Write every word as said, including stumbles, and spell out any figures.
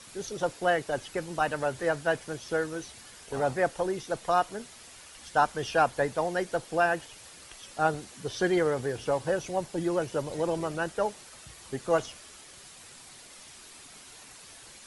This is a flag that's given by the Revere Veterans Service, the wow. Revere Police Department, Stop and Shop. They donate the flags on the city of Revere. So here's one for you as a little memento, because